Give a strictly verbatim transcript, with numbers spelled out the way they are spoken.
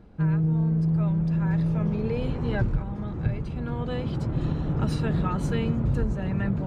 Vanavond komt haar familie, die heb ik allemaal uitgenodigd als verrassing, tenzij mijn